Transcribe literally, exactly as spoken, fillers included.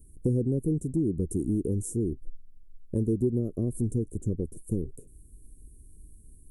They had nothing to do but to eat and sleep, and they did not often take the trouble to think.